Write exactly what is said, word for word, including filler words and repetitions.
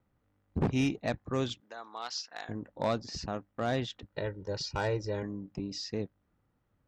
He approached the mast and was surprised at the size and the shape.